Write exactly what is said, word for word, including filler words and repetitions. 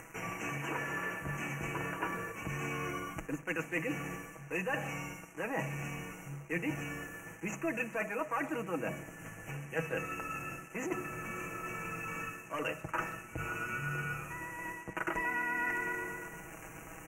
Inspector speaking. Ramesh, ఏంటి visco drink ఫ్యాక్టరీలో fraud జరుగుతుందా? Yes sir. Is it? All right.